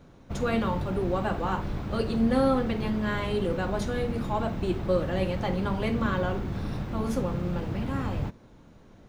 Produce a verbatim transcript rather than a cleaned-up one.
ช่วยน้องเขาดูว่าแบบว่าเอออินเนอร์มันเป็นยังไงหรือแบบว่าช่วยวิเคราะห์แบบบีทเบิร์ดอะไรเงี้ยแต่นี่น้องเล่นมาแล้วเรารู้สึกว่ามันไม่ได้